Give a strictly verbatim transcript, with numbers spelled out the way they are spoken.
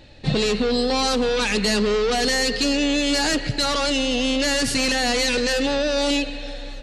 يخلف الله وعده ولكن أكثر الناس لا يعلمون